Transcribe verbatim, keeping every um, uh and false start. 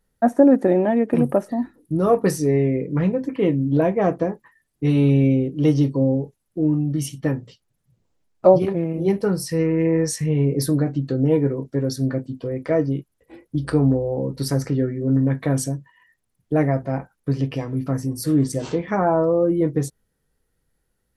Hasta el veterinario, ¿qué le pasó? No, pues eh, imagínate que la gata eh, le llegó un visitante. Y, Ok. en- y entonces eh, es un gatito negro, pero es un gatito de calle. Y como tú sabes que yo vivo en una casa, la gata pues le queda muy fácil subirse al tejado y empezar.